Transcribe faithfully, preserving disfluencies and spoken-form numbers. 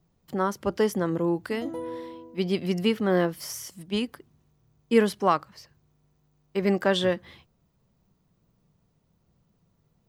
нас потиснув руки, відвів мене в бік і розплакався. І він каже,